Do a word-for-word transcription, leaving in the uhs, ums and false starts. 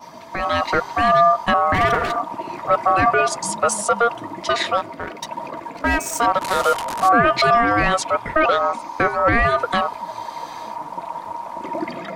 We need you reading immediately with numbers specific to Shreveport. Please syndicate it originally as recordings of real and